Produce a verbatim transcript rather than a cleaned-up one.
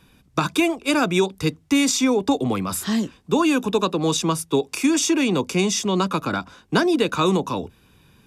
馬券選びを徹底しようと思います、はい、どういうことかと申しますと、きゅうしゅるいの犬種の中から何で買うのかを